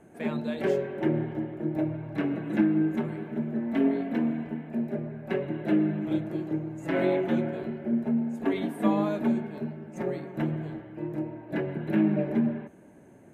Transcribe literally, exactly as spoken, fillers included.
foundation. Open, three open, three five open, three open.